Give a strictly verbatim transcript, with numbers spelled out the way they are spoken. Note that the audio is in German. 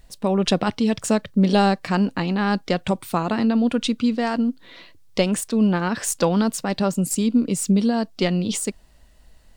Paolo Ciabatti hat gesagt, Miller kann einer der Top-Fahrer in der MotoGP werden. Denkst du, nach Stoner zweitausendsieben ist Miller der nächste?